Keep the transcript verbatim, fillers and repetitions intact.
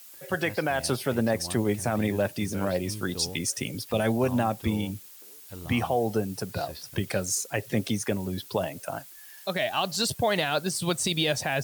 predict the matchups for the next two weeks, how many lefties and righties for each of these teams, but I would not be beholden to Belt because I think he's going to lose playing time. Okay, I'll just point out, this is what C B S has